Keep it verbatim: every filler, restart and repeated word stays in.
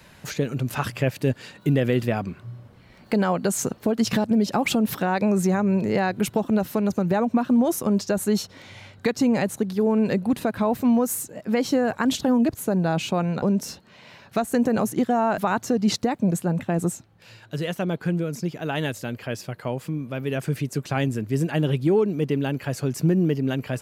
aufstellen und um Fachkräfte in der Welt werben. Genau, das wollte ich gerade nämlich auch schon fragen. Sie haben ja gesprochen davon, dass man Werbung machen muss und dass sich Göttingen als Region gut verkaufen muss. Welche Anstrengungen gibt es denn da schon und was sind denn aus Ihrer Warte die Stärken des Landkreises? Also erst einmal können wir uns nicht allein als Landkreis verkaufen, weil wir dafür viel zu klein sind. Wir sind eine Region mit dem Landkreis Holzminden, mit dem Landkreis